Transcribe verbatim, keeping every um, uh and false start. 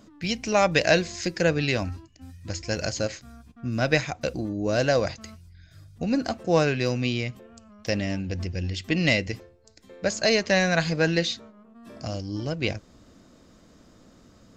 بيطلع بألف فكرة باليوم، بس للأسف ما بيحقق ولا وحدة. ومن أقواله اليومية: تنين بدي بلش بالنادي، بس أي تنين رح يبلش؟ الله بيعلم.